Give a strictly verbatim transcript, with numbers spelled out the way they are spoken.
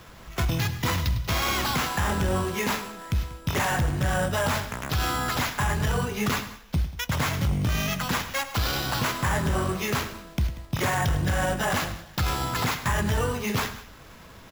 I know you got another. I know you. I know you got another. I know you.